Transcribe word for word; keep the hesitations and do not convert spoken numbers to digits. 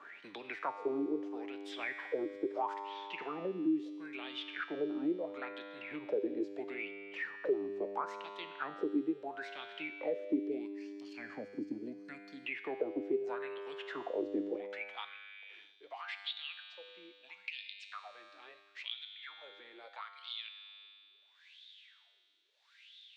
Den Bundestag hoch und wurde zweitstärkste Kraft. Die Grünen lösten leicht Stimmen ein und landeten hinter der S P D. Klar, verpasst hat den Einzug in den Bundestag die F D P. Parteichef Christian Lindner kündigte daraufhin seinen Rückzug aus der Politik an. Überraschend stark zog die Linke ins Parlament ein. Vor allem junge Wähler gaben ihr